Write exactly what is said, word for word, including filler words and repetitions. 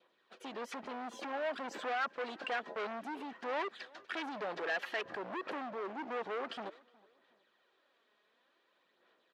De cette émission reçoit Polycarpe Ndivito, président de la F E C Butembo Libéraux, qui